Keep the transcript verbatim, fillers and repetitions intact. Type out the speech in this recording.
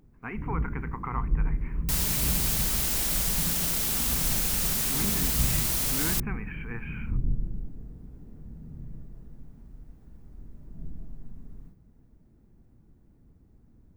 Na itt voltak ezek a karakterek. Mindenit is nőttem, és... és...